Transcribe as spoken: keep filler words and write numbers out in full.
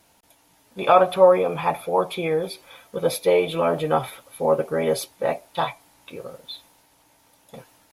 The auditorium had four tiers, with a stage large enough for the greatest spectaculars.